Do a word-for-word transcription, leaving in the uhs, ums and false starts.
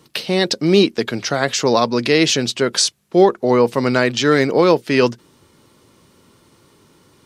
can't meet the contractual obligations to export oil from a Nigerian oil field